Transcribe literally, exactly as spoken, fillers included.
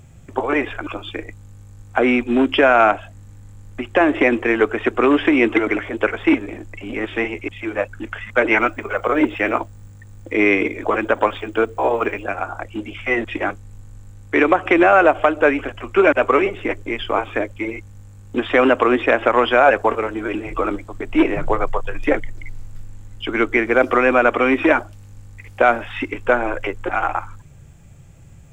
pobreza. Entonces hay mucha distancia entre lo que se produce y entre lo que la gente recibe, y ese es el principal diagnóstico de la provincia, ¿no? Eh, el cuarenta por ciento de pobres, la indigencia, pero más que nada la falta de infraestructura en la provincia, que eso hace a que no sea una provincia desarrollada de acuerdo a los niveles económicos que tiene, de acuerdo al potencial que tiene. Yo creo que el gran problema de la provincia está, está, está